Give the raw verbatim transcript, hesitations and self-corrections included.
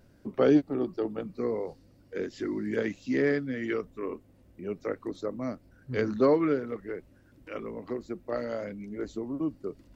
el país, pero te aumentó eh, seguridad, higiene y otros y otras cosas más. Uh-huh. El doble de lo que a lo mejor se paga en ingreso bruto.